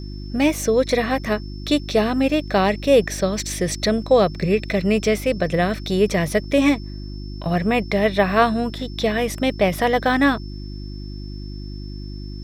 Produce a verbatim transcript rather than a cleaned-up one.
मैं सोच रहा था कि क्या मेरे कार के एग्जॉस्ट सिस्टम को अपग्रेड करने जैसे बदलाव किए जा सकते हैं, और मैं डर रहा हूँ कि क्या इसमें पैसा लगाना।